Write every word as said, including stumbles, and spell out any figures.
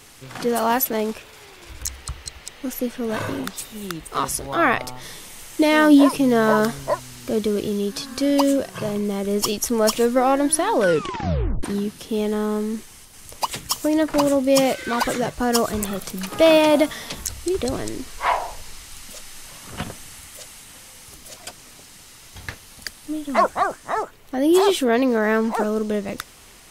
Do that last thing. Let's see if he'll let you. Awesome. Alright. Now you can uh, go do what you need to do, and that is eat some leftover autumn salad. You can um, clean up a little bit, mop up that puddle, and head to bed. What are you doing? What are you doing? I think he's just running around for a little bit of extra.